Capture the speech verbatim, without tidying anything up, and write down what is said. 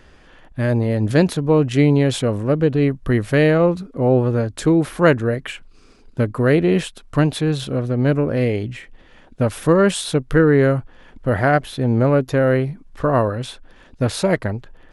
and the invincible genius of liberty prevailed over the two Fredericks, the greatest princes of the Middle Age, the first superior perhaps in military prowess, the second